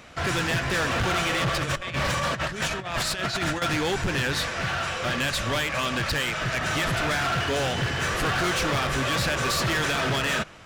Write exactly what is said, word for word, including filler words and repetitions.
to the net there and putting it into the paint. Kucherov sensing where the open is, and that's right on the tape. A gift-wrapped goal for Kucherov, who just had to steer that one in.